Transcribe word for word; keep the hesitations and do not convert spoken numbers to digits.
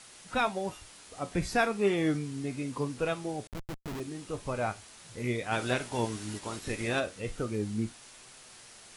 buscamos, a pesar de, de que encontramos pocos elementos para eh, hablar con, con seriedad, esto que mi